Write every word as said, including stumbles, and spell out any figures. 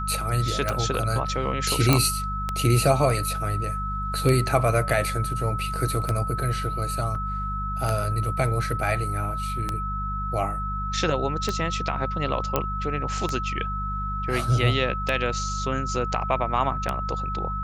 强一点，然后可能体力体力消耗也强一点，所以他把它改成这种匹克球，可能会更适合像呃那种办公室白领啊去玩。是的，我们之前去打还碰见老头，就那种父子局，就是爷爷带着孙子打爸爸妈妈，这样的都很多。